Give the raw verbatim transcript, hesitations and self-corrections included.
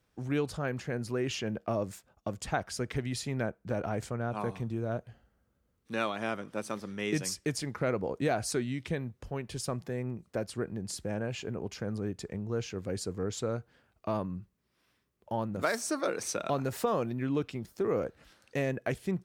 real-time translation of of text. Like, have you seen that that iPhone app oh. that can do that? No, I haven't. That sounds amazing. It's it's incredible. Yeah, so you can point to something that's written in Spanish and it will translate it to English or vice versa. Um, on the vice versa on the phone, and you're looking through it. And I think